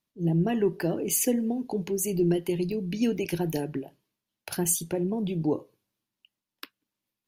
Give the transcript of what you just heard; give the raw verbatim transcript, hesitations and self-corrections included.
La maloca est seulement composée de matériaux biodégradables, principalement du bois.